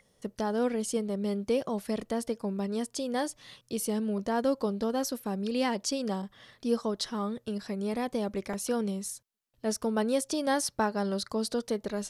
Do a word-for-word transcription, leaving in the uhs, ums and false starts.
aceptado recientemente ofertas de compañías chinas y se ha mudado con toda su familia a China, dijo Chang, ingeniera de aplicaciones. Las compañías chinas pagan los costos de traslado